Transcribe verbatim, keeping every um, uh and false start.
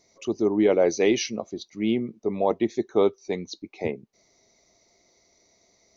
to the realization of his dream, the more difficult things became.